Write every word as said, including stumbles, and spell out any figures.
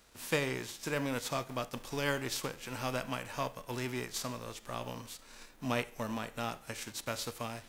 phase. Today I'm going to talk about the polarity switch and how that might help alleviate some of those problems, might or might not, I should specify.